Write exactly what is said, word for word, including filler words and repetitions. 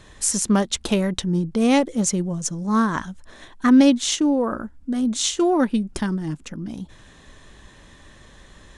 as much care to me dead as he was alive. I made sure, made sure he'd come after me.